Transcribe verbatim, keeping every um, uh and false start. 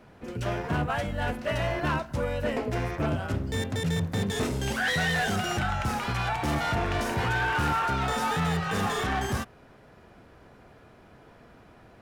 Tú no la bailas, te la pueden disparar.